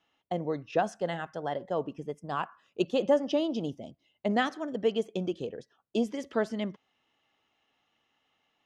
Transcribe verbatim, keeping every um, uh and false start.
And we're just going to have to let it go because it's not, it, can't, it doesn't change anything. And that's one of the biggest indicators. Is this person in